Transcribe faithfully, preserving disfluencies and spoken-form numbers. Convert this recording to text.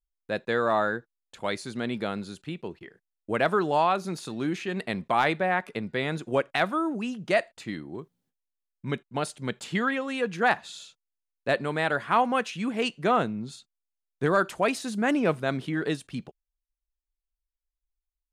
that there are twice as many guns as people here. Whatever laws and solution and buyback and bans, whatever we get to, ma- must materially address that no matter how much you hate guns, there are twice as many of them here as people.